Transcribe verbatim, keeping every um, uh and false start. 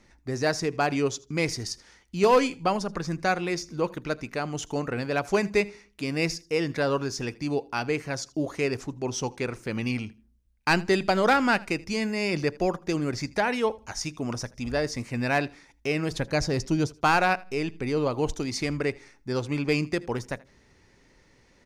desde hace varios meses. Y hoy vamos a presentarles lo que platicamos con René de la Fuente, quien es el entrenador del selectivo Abejas U G de fútbol soccer femenil. Ante el panorama que tiene el deporte universitario, así como las actividades en general en nuestra casa de estudios para el periodo agosto-diciembre de dos mil veinte por esta